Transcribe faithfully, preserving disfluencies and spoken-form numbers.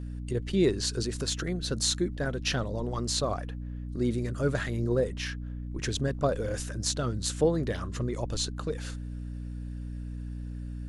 It appears as if the streams had scooped out a channel on one side, leaving an overhanging ledge, which was met by earth and stones falling down from the opposite cliff.